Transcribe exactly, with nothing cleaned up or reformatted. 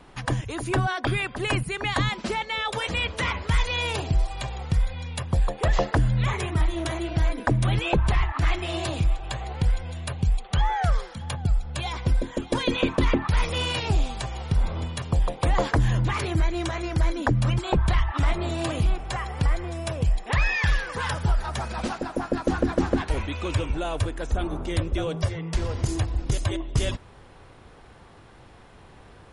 If you agree, please give me an antenna. We need that money. Money, money, money, money. We need that money. Yeah, we need that money. Yeah, money, money, money, money. We need that money. We need that money. Oh, because of love, we can sangu kendiot.